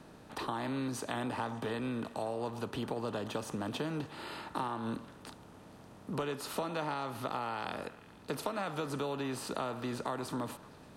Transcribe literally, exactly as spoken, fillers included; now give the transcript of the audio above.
times and have been all of the people that I just mentioned. Um, but it's fun to have uh, it's fun to have visibilities of these artists from a